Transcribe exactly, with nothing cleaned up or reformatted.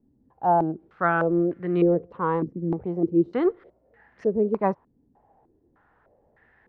um, from the New York Times giving a presentation. So thank you guys.